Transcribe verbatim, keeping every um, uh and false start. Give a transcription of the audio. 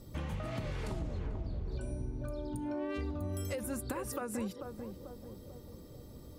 Es ist das, was ich...